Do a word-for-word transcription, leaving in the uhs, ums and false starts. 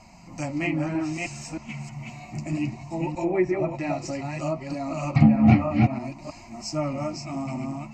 that main myth, and you always go up, down, it's like up, down, up, down, up, down. So that's, uh,